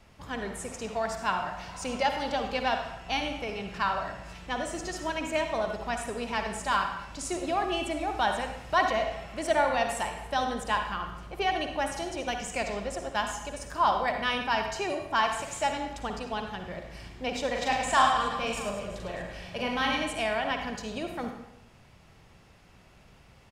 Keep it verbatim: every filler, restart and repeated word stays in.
one hundred sixty horsepower. So you definitely don't give up anything in power. Now this is just one example of the Quest that we have in stock. To suit your needs and your budget, budget, visit our website, feldmans dot com. If you have any questions or you'd like to schedule a visit with us, give us a call. We're at nine five two, five six seven, two one zero zero. Make sure to check us out on Facebook and Twitter. Again, my name is Erin. I come to you from